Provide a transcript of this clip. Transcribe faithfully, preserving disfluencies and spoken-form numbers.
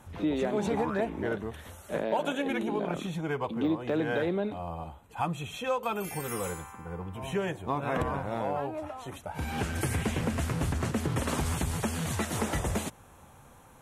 시식했네. 그래도. 어떤 좀 이렇게 기분으로 시식을 해봤고요. 이제, 아, 잠시 쉬어가는 코너를 마련했습니다. 여러분 좀 쉬어야죠. 어, 아, 쉽시다.